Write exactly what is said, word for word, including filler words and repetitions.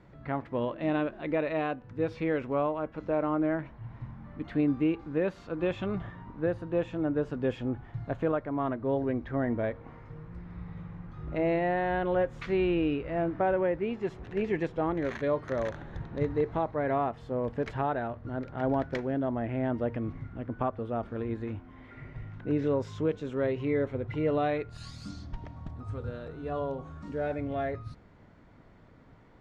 comfortable. And I, I got to add this here as well. I put that on there. Between the this edition, this edition, and this edition, I feel like I'm on a Goldwing touring bike. And let's see. And by the way, these just these are just on your Velcro. They they pop right off. So if it's hot out and I, I want the wind on my hands, I can I can pop those off really easy. These little switches right here for the P lights and for the yellow driving lights.